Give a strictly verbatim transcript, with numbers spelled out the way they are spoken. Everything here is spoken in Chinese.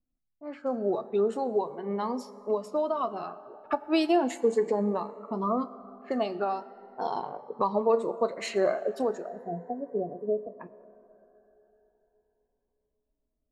但是我比如说我们能我搜到的，它不一定是不是真的，可能是哪个呃网红博主或者是作者很疯狂的这个假